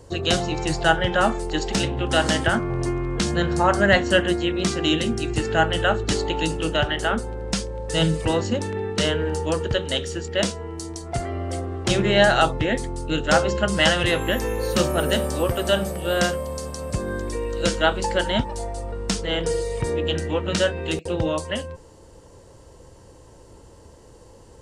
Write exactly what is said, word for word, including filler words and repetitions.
the games. If this turn it off, just click to turn it on. Then hardware accelerator G B scheduling. If this turn it off, just click to turn it on. Then close it. Then go to the next step. NVIDIA update. Your graphics card manually update. So for that, go to the uh, your graphics card name. Then we can go to that, click to open it.